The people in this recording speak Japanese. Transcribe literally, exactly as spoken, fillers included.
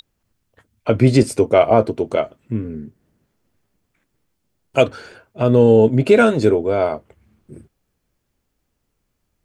あ、美術とかアートとか。うん。あと、あの、ミケランジェロが、